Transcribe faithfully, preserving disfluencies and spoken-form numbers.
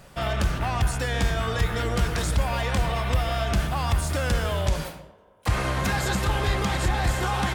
I'm still ignorant despite all I've learned. I'm still. There's a storm in my chest. I